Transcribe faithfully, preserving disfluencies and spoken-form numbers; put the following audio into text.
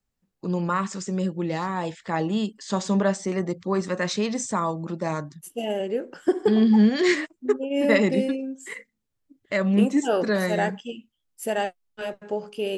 No mar, se você mergulhar e ficar ali, sua sobrancelha depois vai estar cheia de sal grudado. Sério? Uhum, Meu sério. Deus. É muito Então, será estranho. que será que não é porque